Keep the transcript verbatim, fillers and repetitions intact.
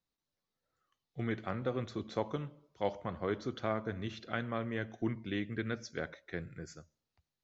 Um mit anderen zu zocken, braucht man heutzutage nicht einmal mehr grundlegende Netzwerkkenntnisse.